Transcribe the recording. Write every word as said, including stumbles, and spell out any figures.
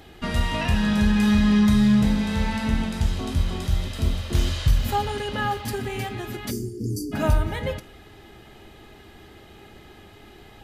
Followed him out to the end of the car. Many